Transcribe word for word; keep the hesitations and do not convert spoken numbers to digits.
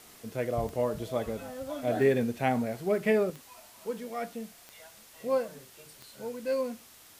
and take it all apart just like I, I did in the time lapse. What, Caleb? What you watching? What? What we doing?